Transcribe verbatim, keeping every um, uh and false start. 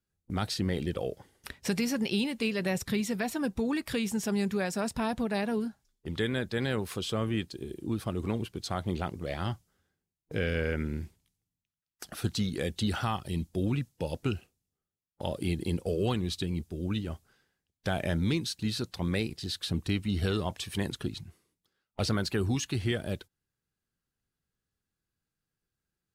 maksimalt et år. Så det er så den ene del af deres krise. Hvad så med boligkrisen, som jo du altså også peger på, der er derude? Jamen, den er, den er jo for så vidt øh, ud fra en økonomisk betragtning langt værre. Øhm, fordi at de har en boligboble og en, en overinvestering i boliger, der er mindst lige så dramatisk som det, vi havde op til finanskrisen. Altså man skal jo huske her, at